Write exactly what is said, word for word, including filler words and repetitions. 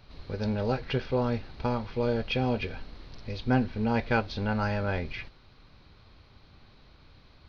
with an Electrifly Park Flyer charger. It's meant for NICADS and N I M H.